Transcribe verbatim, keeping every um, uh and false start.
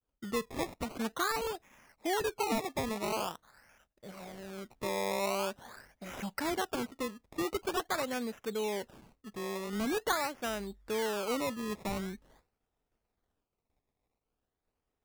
で、確か初回放り込まれたのが、えーっと、初回だったらちょっと記憶違ったらなんですけど、えっと、浪川さんとオノディさん